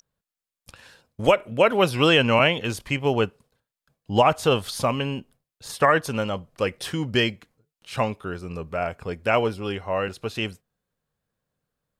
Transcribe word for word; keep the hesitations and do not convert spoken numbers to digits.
What what was really annoying is people with lots of summon starts and then a, like two big chunkers in the back. Like that was really hard, especially if